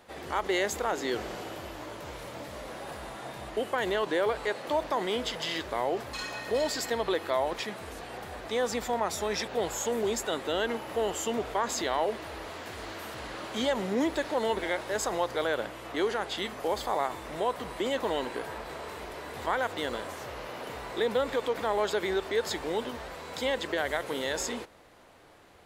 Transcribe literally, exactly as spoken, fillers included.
A B S traseiro. O painel dela é totalmente digital, com o sistema blackout. Tem as informações de consumo instantâneo, consumo parcial. E é muito econômica essa moto, galera. Eu já tive, posso falar, moto bem econômica. Vale a pena. Lembrando que eu tô aqui na loja da Avenida Pedro segundo. Quem é de B H conhece.